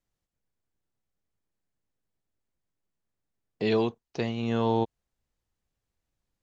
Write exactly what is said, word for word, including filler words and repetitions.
Eu tenho